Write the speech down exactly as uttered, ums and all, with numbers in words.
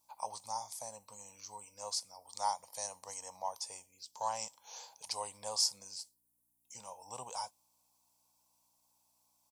I was not a fan of bringing in Jordy Nelson. I was not a fan of bringing in Martavis Bryant. Jordy Nelson is, you know, a little bit... I,